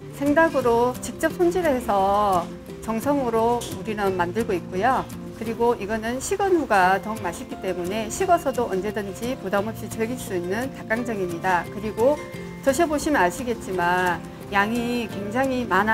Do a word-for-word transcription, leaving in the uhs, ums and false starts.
생닭으로 직접 손질해서 정성으로 우리는 만들고 있고요. 그리고 이거는 식은 후가 더욱 맛있기 때문에 식어서도 언제든지 부담 없이 즐길 수 있는 닭강정입니다. 그리고 드셔보시면 아시겠지만 양이 굉장히 많아요.